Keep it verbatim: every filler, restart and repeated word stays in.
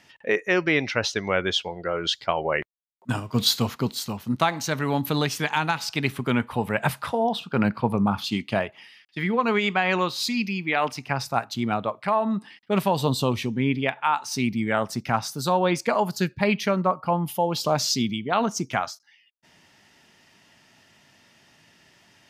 it, it'll be interesting where this one goes. Can't wait. No, good stuff, good stuff. And thanks, everyone, for listening and asking if we're going to cover it. Of course we're going to cover Maths U K. So if you want to email us, c d reality cast at gmail dot com. If you want to follow us on social media, at c d reality cast. As always, get over to patreon.com forward slash cdrealitycast.